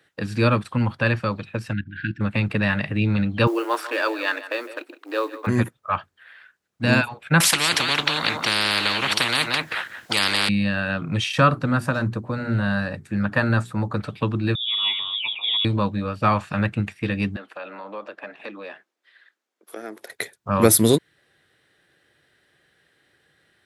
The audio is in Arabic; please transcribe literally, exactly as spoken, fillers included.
الزيارة بتكون مختلفة وبتحس إنك دخلت مكان كده يعني قديم من الجو المصري أوي يعني فاهم، فالجو بيكون حلو إمم. بصراحة. ده إمم. وفي نفس الوقت برضه أنت لو رُحت هناك يعني مش شرط مثلًا تكون في المكان نفسه، ممكن تطلبوا delivery بقوا بيوزّعوا في أماكن كتيرة جدًا، فالموضوع ده كان حلو يعني. فهمتك، آه. بس ما أظن